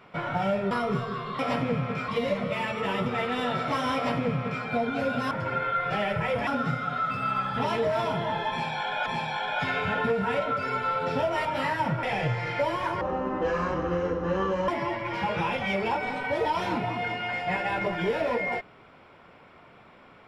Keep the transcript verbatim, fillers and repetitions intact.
Đây Dễ Nga bị đại như vậy nè. Sai cả thì cũng như nhau. Đây thấy không? Có chưa? Thật chưa thấy. Số anh nè. Có. Không phải nhiều lắm. Đúng rồi. Nga ra một dĩa luôn.